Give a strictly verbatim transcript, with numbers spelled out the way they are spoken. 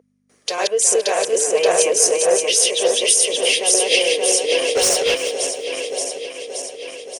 Diversity, diversity, diversity, diversity.